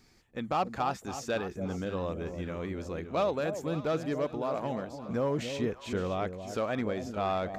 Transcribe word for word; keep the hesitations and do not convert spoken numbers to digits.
And Bob and Costas Bob said Costas it in the middle of it. You know, he was like, well, Lance Lynn does give up a lot of homers. No shit, Sherlock. So anyways, uh,